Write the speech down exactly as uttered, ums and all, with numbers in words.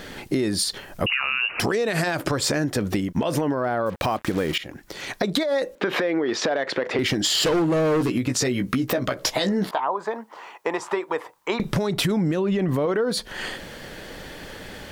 is three and a half percent of the Muslim or Arab population. I get the thing where you set expectations so low that you could say you beat them, but ten thousand in a state with eight point two million voters?